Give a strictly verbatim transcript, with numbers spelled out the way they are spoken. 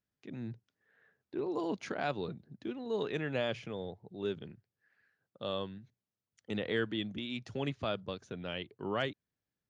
getting doing a little traveling, doing a little international living. Um, in an Airbnb, twenty-five bucks a night, right